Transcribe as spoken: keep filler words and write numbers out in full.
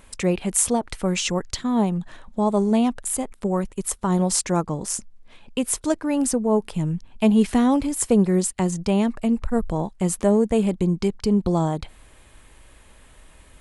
Straight had slept for a short time while the lamp set forth its final struggles. Its flickerings awoke him, and he found his fingers as damp and purple as though they had been dipped in blood.